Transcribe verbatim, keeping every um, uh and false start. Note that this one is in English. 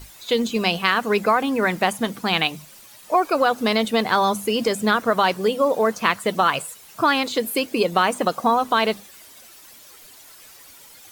questions you may have regarding your investment planning. Orca Wealth Management, L L C does not provide legal or tax advice. Clients should seek the advice of a qualified